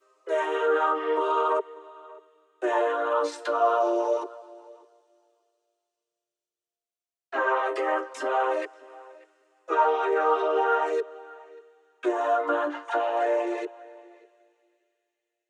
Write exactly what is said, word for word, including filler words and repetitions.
Nell'amor dello sto I get tired by your light, damn and high.